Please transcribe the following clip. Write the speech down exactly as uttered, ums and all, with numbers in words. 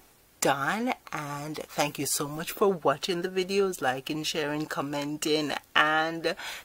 done. And thank you so much for watching the videos, liking, sharing, commenting, and